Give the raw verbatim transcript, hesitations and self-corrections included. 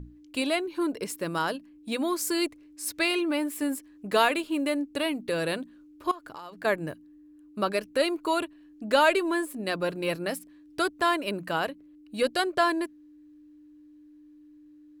کِلیٚن ہُنٛد اِستعمال یِمو سۭتۍ سٕپیلمین سٕنٛزِ گاڑِ ہٕنٛدٮ۪ن ترٛیٚن ٹٲرن پھۄکھ آو کڑنہٕ، مگر تٔمۍ کوٚر گاڑِ منٛزٕ نٮ۪بر نیرنس توٚتانۍ اِنکار یوٚتن تانۍ نہٕ